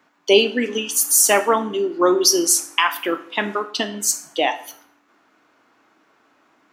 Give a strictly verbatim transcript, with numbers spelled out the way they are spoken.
They released several new roses after Pemberton's death.